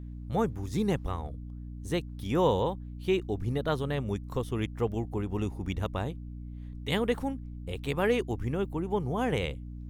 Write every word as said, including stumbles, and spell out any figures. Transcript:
মই বুজি নাপাওঁ যে কিয় সেই অভিনেতাজনে মুখ্য চৰিত্ৰবোৰ কৰিবলৈ সুবিধা পায়। তেওঁ দেখোন একেবাৰেই অভিনয় কৰিব নোৱাৰে।